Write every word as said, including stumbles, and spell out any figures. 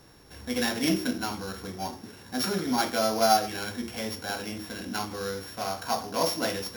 We can have an infinite number if we want. And some of you might go, well, you know, who cares about an infinite number of uh, coupled oscillators?